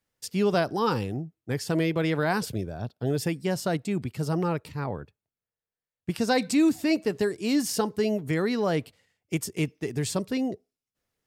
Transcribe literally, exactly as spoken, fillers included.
steal that line, next time anybody ever asks me that, I'm going to say, yes, I do, because I'm not a coward. Because I do think that there is something very like, it's it. there's something